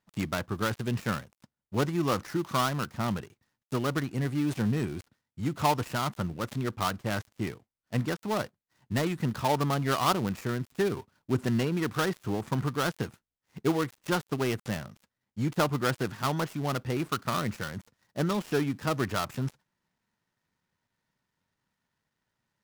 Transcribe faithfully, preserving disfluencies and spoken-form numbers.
to you by Progressive Insurance. Whether you love true crime or comedy, celebrity interviews or news, you call the shots on what's in your podcast queue. And guess what? Now you can call them on your auto insurance too with the Name Your Price tool from Progressive. It works just the way it sounds. You tell Progressive how much you want to pay for car insurance, and they'll show you coverage options